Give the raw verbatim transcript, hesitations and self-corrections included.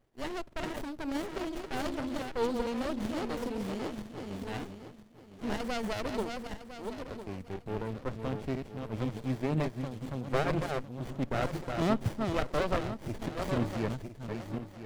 E a recuperação também tem um repouso ali no dia da cirurgia, né? Mas é zero dor. Ok, doutora, é importante a gente dizer, né, que são vários os cuidados antes e após a cirurgia, né?